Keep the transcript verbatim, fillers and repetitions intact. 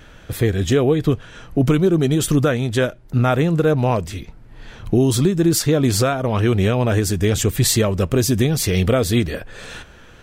Feira, dia oito, o primeiro-ministro da Índia, Narendra Modi. Os líderes realizaram a reunião na residência oficial da presidência, em Brasília.